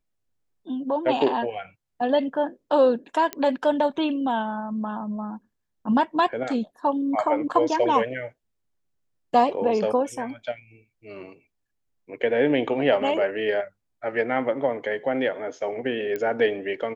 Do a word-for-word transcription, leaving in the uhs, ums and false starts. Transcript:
Ừ, bố Các cụ mẹ buồn. ờ, lên cơn ừ các lên cơn đau tim mà mà mà, mà mất mất Thế là thì không họ vẫn không cố không dám sống làm. với nhau, Đấy, cố về sống cố với nhau sống. trong ừ. Cái đấy mình cũng hiểu mà, Đấy. bởi vì à, ở Việt Nam vẫn còn cái quan niệm là sống vì gia đình, vì con